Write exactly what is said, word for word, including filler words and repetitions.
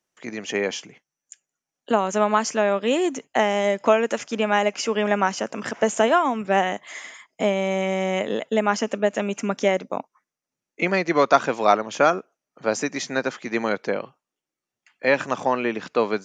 תפקידים שיש לי. לא, זה ממש לא יוריד. כל התפקידים האלה קשורים למה שאתה מחפש היום, ולמה שאתה בעצם מתמקד בו. אם הייתי באותה חברה למשל, ועשיתי שני תפקידים או יותר, איך נכון לי לכתוב את